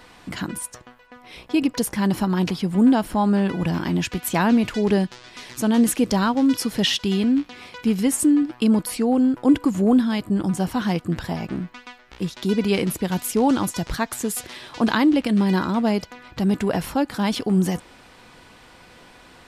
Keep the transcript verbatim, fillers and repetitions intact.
kannst. Hier gibt es keine vermeintliche Wunderformel oder eine Spezialmethode, sondern es geht darum, zu verstehen, wie Wissen, Emotionen und Gewohnheiten unser Verhalten prägen. Ich gebe dir Inspiration aus der Praxis und Einblick in meine Arbeit, damit du erfolgreich umsetzt.